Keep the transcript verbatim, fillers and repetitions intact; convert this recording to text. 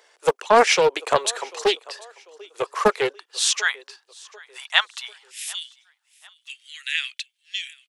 The partial becomes complete, the crooked straight, the empty full, the worn out new.